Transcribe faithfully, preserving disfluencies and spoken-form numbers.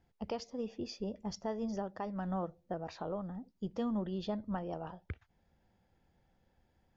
Aquest edifici està dins del Call Menor de Barcelona i té un origen medieval.